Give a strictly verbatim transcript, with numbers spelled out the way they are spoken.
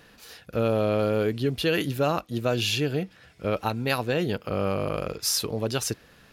Euh, Guillaume Pierret, il va, il va gérer euh, à merveille, euh, ce, on va dire, cette